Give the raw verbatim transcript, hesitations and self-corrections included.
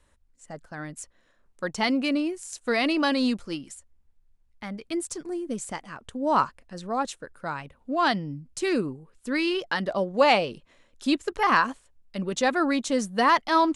said Clarence. "For ten guineas, for any money you please." And instantly they set out to walk, as Rochfort cried, "One, two, three, and away! Keep the path, and whichever reaches that elm